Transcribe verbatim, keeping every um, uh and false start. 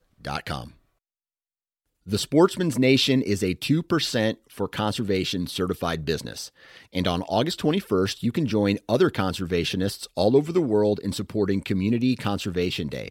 dot com. The Sportsman's Nation is a two percent for Conservation certified business, and on August twenty-first, you can join other conservationists all over the world in supporting Community Conservation Day.